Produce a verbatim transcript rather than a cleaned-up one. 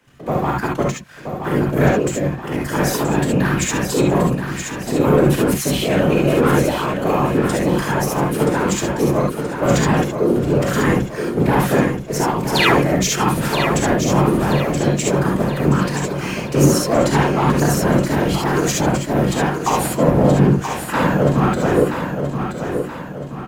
war kaputt. Eine Behördentür, eine kreisverwaltung Darmstadt Siebung. neunundfünfzigjährige ehemalige Abgeordnete in Kreistag von Darmstadt-Dieburg urteilt wegen Getreide. Und dafür ist er auch zu einer Geldstrafe verurteilt worden, weil er die Tür kaputt gemacht hat. Dieses Urteil war das Landgericht Darmstadt aufgehoben.